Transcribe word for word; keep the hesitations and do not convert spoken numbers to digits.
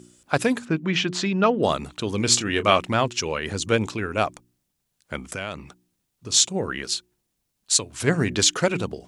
I think that we should see no one till the mystery about Mountjoy has been cleared up. And then, the story is so very discreditable.